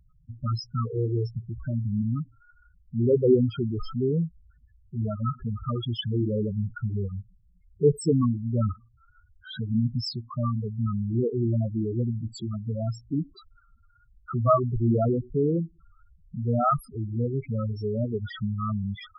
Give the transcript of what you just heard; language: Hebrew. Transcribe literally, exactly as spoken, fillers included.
פסטה או לספיקה דומה, לא ביום שבושלו, אלא רק לאחר ששהו לילה במקרר. עצם העובדה שרמת הסוכר בדם לא עולה ויורדת בצורה דרסטית, כבר בריאה יותר, ואף עוברת להרזיה ולשמירה על המשקל.